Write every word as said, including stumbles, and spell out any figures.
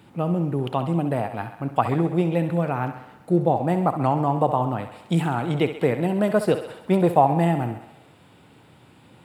แล้วมึงดูตอนที่มันแดกนะมันปล่อยให้ลูกวิ่งเล่นทั่วร้านกูบอกแม่งแบบน้องๆเบาๆหน่อยอีหาอีเด็กเปรตแม่งก็เสือกวิ่งไปฟ้องแม่มัน